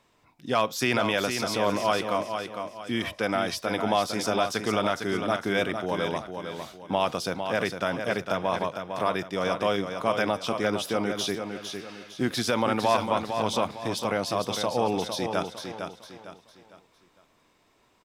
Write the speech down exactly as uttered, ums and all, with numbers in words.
Ja siinä ja mielessä siinä se on mielessä aika, se on aika yhtenäistä niin kuin maan sisällä, että se kyllä näkyy, näkyy, näkyy eri puolilla maata, se erittäin, erittäin vahva traditio. Ja toi Catenaccio tietysti on yksi, yksi semmoinen vahva osa historian saatossa ollut sitä.